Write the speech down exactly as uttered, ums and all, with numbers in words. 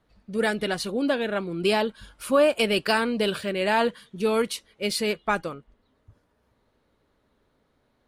Durante la Segunda Guerra Mundial fue edecán del general George S. Patton.